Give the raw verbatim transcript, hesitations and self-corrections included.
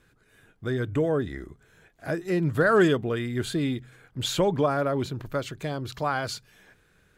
They adore you. Uh, invariably, you see, I'm so glad I was in Professor Cam's class.